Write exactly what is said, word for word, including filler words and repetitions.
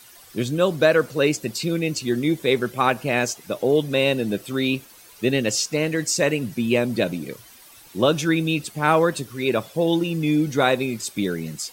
There's no better place to tune into your new favorite podcast, The Old Man and the Three, than in a standard-setting B M W. Luxury meets power to create a wholly new driving experience.